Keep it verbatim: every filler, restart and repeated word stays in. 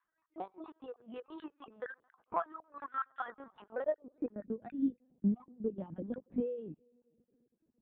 ꯌꯦꯡꯃꯤꯁꯤꯡꯗ ꯀꯣꯂꯨꯡ ꯃꯍꯥꯛꯀ ꯑꯗꯨꯒꯤ ꯃꯔꯝꯁꯤꯡ ꯑꯗꯨ ꯑꯩ ꯅꯪꯕꯨ ꯌꯥꯕ ꯂꯧꯖꯩ